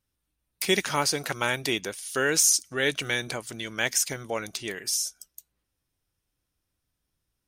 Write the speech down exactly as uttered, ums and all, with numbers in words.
Kit Carson commanded the first Regiment of New Mexican Volunteers.